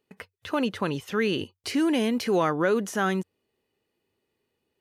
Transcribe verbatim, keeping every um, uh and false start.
twenty twenty-three. Tune in to our road signs